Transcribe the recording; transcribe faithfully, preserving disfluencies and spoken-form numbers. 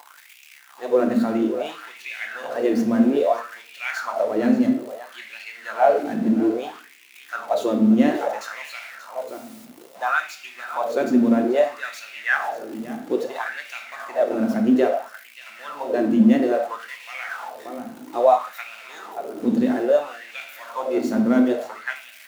Ya, bulan kali ini Putri Anu akan ditemani oleh putra semata wayangnya Ibrahim Jalal Adin Bumi tanpa suaminya Ade Saloka. Dalam sejumlah potret liburannya di Australia, Putri Anu tampak tidak mengenakan hijab, namun menggantinya dengan putri kepala. Awal pekan lalu, Putri Anu mengunggah foto di Instagram yang terlihat